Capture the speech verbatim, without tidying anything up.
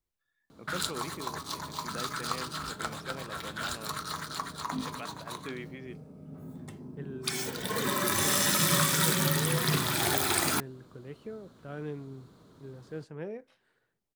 Lo encuentro brígido porque necesitáis tener coordinación en las dos manos. Es bastante difícil. El, en el colegio, estaban en, en la enseñanza media,